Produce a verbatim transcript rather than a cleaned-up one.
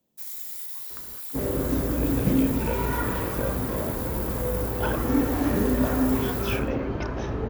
Nicht schlecht.